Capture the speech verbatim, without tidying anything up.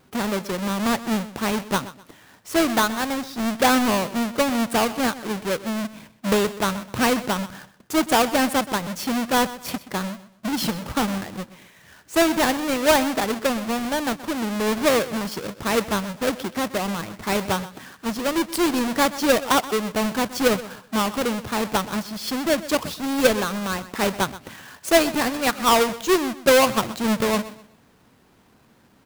听到一个妈妈伊歹放，所以人安尼虚假吼，伊讲伊查某囝为着伊袂放歹放，这查某囝才办请假七天，你想看下咧？所以听你的，我已经甲你讲讲，咱若困眠无好，嘛是会歹放，火气较大嘛会歹放，也是讲你水啉较少，啊运动较少，嘛有可能歹放，也是身体足虚的人嘛会歹放。所以听你的好菌多，好菌多。